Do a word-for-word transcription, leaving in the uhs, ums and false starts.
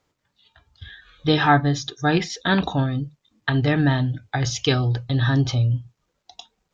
They harvest rice and corn, and their men are skilled in hunting.